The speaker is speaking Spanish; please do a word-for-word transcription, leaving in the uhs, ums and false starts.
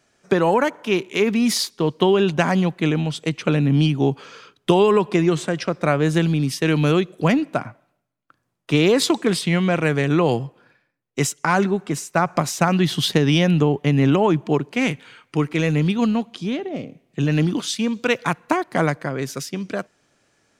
Pero ahora que he visto todo el daño que le hemos hecho al enemigo, todo lo que Dios ha hecho a través del ministerio, me doy cuenta que eso que el Señor me reveló es algo que está pasando y sucediendo en el hoy. ¿Por qué? Porque el enemigo no quiere. El enemigo siempre ataca la cabeza, siempre ataca.